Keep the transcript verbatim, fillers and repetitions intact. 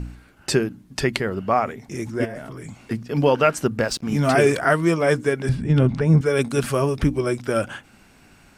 to take care of the body. Exactly. Yeah. Well, that's the best meat. You know, too. I I realize that you know things that are good for other people, like the